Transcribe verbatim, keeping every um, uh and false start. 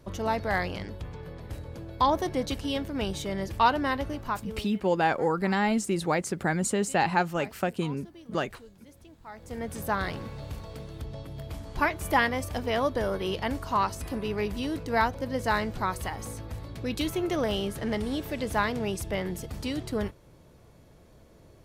Ultra Librarian. All the DigiKey information is automatically populated. People that organize these white supremacists that have like fucking like existing parts in the design. Part status, availability, and cost can be reviewed throughout the design process, reducing delays and the need for design respins due to an